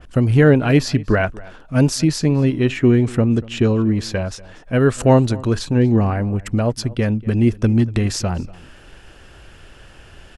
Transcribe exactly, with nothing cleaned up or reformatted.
From here an icy breath, unceasingly issuing from the chill recess, ever forms a glistening rime which melts again beneath the midday sun.